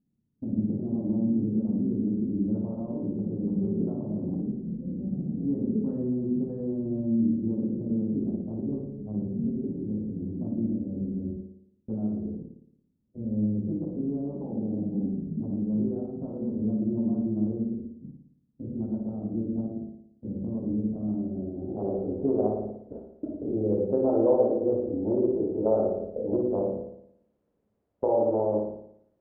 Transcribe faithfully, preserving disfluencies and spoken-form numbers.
Bien, pues eh, lo, que lo que decía, saludos a los oyentes y los que nos están viendo a través de, de la red. Eh, siempre estudiado, como la mayoría sabe, porque ya han venido más de una vez, es una casa abierta, sobre todo abierta eh, a la cultura. Y el tema de hoy es muy cultural, mucho, por